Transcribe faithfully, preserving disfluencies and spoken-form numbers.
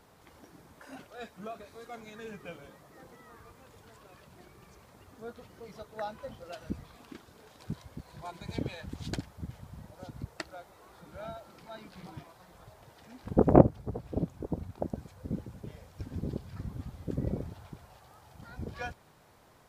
Eh, dua kayak kowe kan ngene to lho. Kowe kok iso kuanting berat. Kuantingnya piye? Ora ora ora mayu dhewe.